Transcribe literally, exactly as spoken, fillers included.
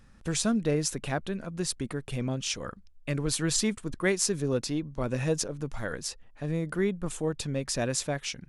For some days the captain of the Speaker came on shore, and was received with great civility by the heads of the pirates, having agreed before to make satisfaction.